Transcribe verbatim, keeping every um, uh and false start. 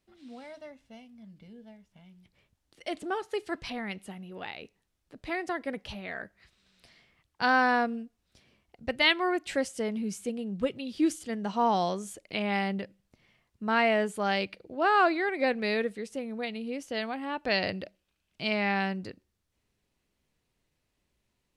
wear their thing and do their thing. It's mostly for parents anyway. The parents aren't going to care. Um, but then we're with Tristan, who's singing Whitney Houston in the halls, and Maya's like, wow, you're in a good mood if you're singing Whitney Houston. What happened? And